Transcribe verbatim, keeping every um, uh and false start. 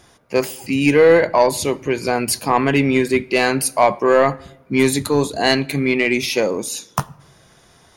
The theatre also presents comedy, music, dance, opera, musicals and community shows.